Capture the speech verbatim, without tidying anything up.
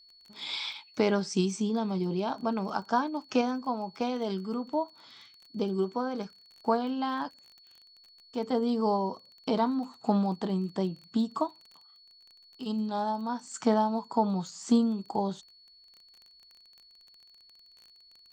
Pero sí, sí, la mayoría, bueno, acá nos quedan como que del grupo del grupo de la escuela, ¿qué te digo? Éramos como treinta y pico y nada más quedamos como cinco.